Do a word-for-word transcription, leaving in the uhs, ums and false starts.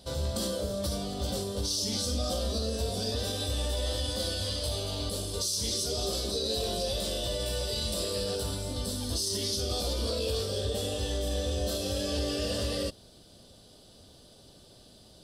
She's among the living. She's among the living. Yeah. She's among the living.